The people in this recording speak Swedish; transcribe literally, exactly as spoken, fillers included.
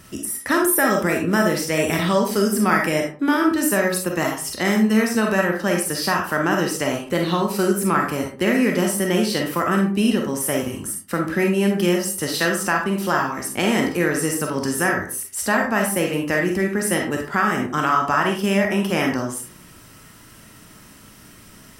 Come celebrate Mother's Day at Whole Foods Market. Mom deserves the best, and there's no better place to shop for Mother's Day than Whole Foods Market. They're your destination for unbeatable savings, from premium gifts to show-stopping flowers and irresistible desserts. Start by saving thirty-three percent with Prime on all body care and candles.